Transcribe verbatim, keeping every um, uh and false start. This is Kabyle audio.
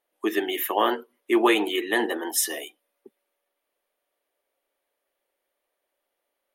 Udem yeffɣen i wayen yellan d amensay.